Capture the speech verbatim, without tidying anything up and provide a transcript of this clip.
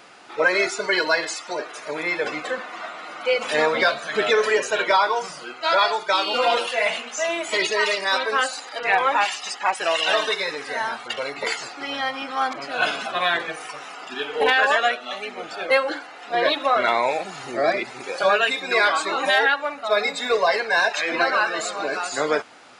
What I need is somebody to light a splint, and we need a beaker. And we got, quick, everybody a set of goggles. Goggles, goggles. In case anything happens. Yeah, pass, just pass it all the way. I don't think anything's going to yeah. happen, but in case. Me, I need one too. Can I have like, I need one too. I need one. No. Alright. So I'm keeping the oxygen cold. So I need you to light a match and light one of those splits. No, but